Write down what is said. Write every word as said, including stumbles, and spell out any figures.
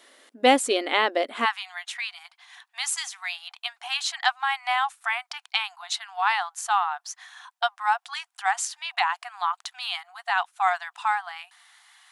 Bessie and Abbott having retreated, Missus Reed, impatient of my now frantic anguish and wild sobs, abruptly thrust me back and locked me in without farther parley.